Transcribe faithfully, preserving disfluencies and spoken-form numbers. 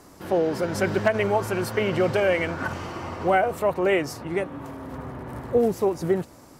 falls, and so depending what sort of speed you're doing and where the throttle is, you get all sorts of interesting